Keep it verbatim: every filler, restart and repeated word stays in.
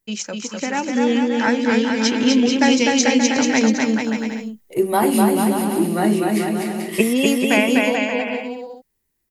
porque era muita gente, e muita gente ainda também. Imagina, imagina. E